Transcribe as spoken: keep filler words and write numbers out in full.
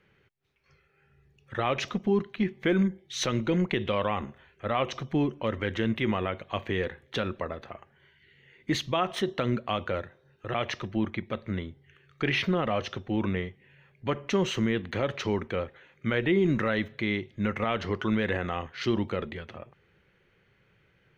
راج کپور کی فلم سنگم کے دوران راج کپور اور ویجنتی مالا کا افیئر چل پڑا تھا۔ اس بات سے تنگ آ کر راج کپور کی پتنی کرشنا راج کپور نے بچوں سمیت گھر چھوڑ کر میرین ڈرائیو کے نٹراج ہوٹل میں رہنا شروع کر دیا تھا۔